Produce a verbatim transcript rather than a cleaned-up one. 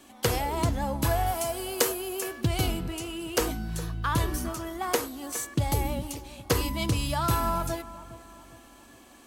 Get away, baby. I'm so glad you stayed, giving me all the